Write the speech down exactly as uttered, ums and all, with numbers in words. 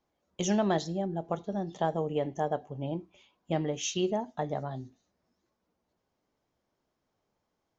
És una masia amb la porta d'entrada orientada a ponent i amb l'eixida a llevant.